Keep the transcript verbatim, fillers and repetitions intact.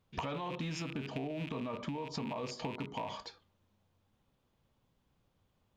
Brenner diese Bedrohung der Natur zum Ausdruck gebracht.